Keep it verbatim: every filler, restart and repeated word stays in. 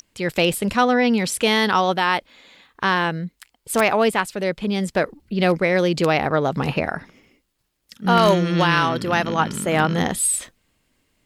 your face and coloring, your skin, all of that. Um, so I always ask for their opinions, but, you know, rarely do I ever love my hair. Oh, mm. wow. Do I have a lot to say on this?